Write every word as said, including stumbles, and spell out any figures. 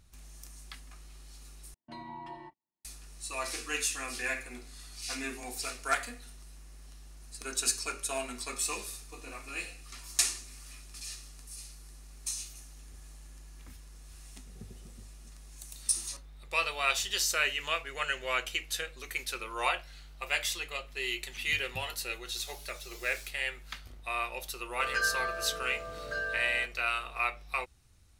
So I could reach around back and, and move off that bracket. So that just clips on and clips off. Put that up there. By the way, I should just say, you might be wondering why I keep looking to the right. I've actually got the computer monitor, which is hooked up to the webcam uh, off to the right hand side of the screen, and uh, I, I